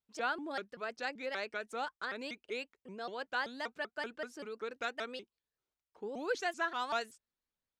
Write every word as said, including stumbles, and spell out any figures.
ज्या म्हत्वाच्या गिरायकाचो आनीक एक नवो ताल्ले प्रकल्प सुरू करतात आमी. खूश आसां हांव आज.